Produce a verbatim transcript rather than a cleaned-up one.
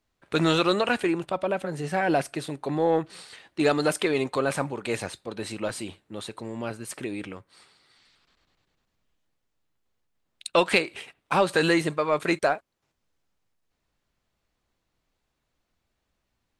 Pues nosotros nos referimos papa a la francesa a las que son como, digamos, las que vienen con las hamburguesas, por decirlo así. No sé cómo más describirlo. Ok. Ah, ustedes le dicen papa frita.